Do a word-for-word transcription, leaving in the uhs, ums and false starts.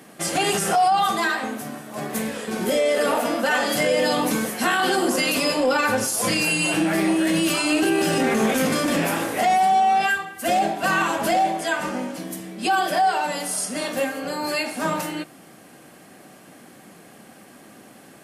Takes all night, little by little, I'm losing you, I can see. Yeah, bit by bit, darling, your love is slipping away from me.